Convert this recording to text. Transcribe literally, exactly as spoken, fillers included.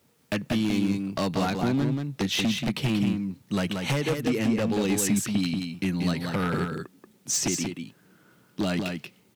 at being a black, a black woman, woman that she, she became, became like, like head, head of the N double A C P in like her city. city. Like, like